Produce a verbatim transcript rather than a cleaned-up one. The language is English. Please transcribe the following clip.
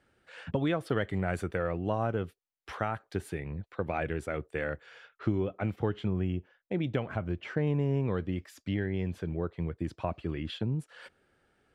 But we also recognize that there are a lot of practicing providers out there who unfortunately maybe don't have the training or the experience in working with these populations.